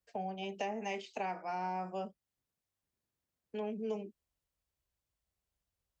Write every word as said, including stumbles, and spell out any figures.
fone, a internet travava. Não, não